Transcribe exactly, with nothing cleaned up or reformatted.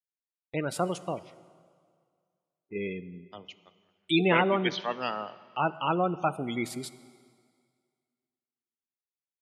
Ένας άλλος πάος. Ε, άλλος πάος. Είναι άλλο αν, άλλο αν υπάρχουν λύσεις